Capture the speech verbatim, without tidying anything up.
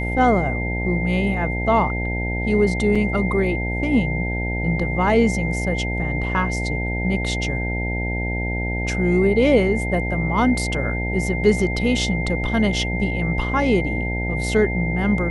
fellow who may have thought he was doing a great thing in devising such fantastic mixture. True it is that the monster is a visitation to punish the impiety of certain members